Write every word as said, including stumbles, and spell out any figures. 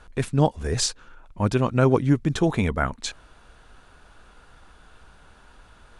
If not this, I do not know what you have been talking about.